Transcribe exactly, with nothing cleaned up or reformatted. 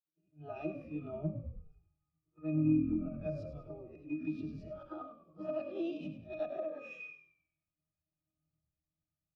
life, you know, when we got some of our inefficiency. Ah, was that me?